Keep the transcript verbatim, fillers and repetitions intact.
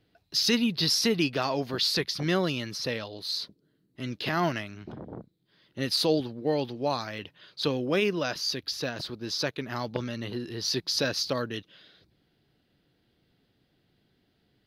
City to City got over six million sales and counting, and it sold worldwide, so way less success with his second album, and his, his success started